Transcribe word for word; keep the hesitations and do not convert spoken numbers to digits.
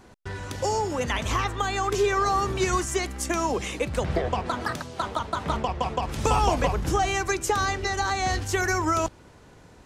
Ooh, and I'd have my own hero music too. It'd go boom, boom, boom. It would play every time that I entered a room.